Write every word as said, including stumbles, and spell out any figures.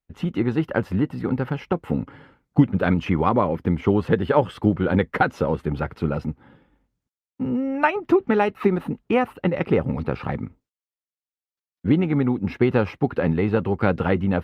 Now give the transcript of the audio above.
verzieht ihr Gesicht, als litte sie unter Verstopfung. Gut, mit einem Chihuahua auf dem Schoß hätte ich auch Skrupel, eine Katze aus dem Sack zu lassen. »Nein, tut mir leid, Sie müssen erst eine Erklärung unterschreiben.« Wenige Minuten später spuckt ein Laserdrucker drei D I N A